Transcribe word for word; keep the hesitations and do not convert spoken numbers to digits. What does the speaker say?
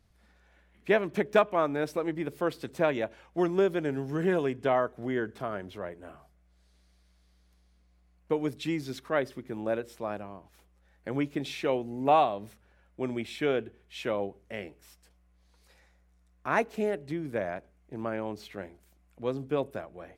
If you haven't picked up on this, let me be the first to tell you, we're living in really dark, weird times right now. But with Jesus Christ, we can let it slide off. And we can show love when we should show angst. I can't do that in my own strength. I wasn't built that way.